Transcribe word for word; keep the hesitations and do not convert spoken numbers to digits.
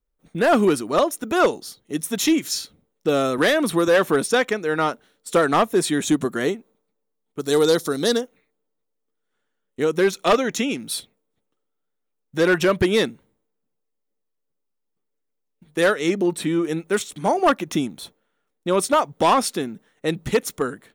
Now who is it? Well, it's the Bills. It's the Chiefs. The Rams were there for a second. They're not starting off this year super great, but they were there for a minute. You know, there's other teams that are jumping in. They're able to, and they're small market teams. You know, it's not Boston and Pittsburgh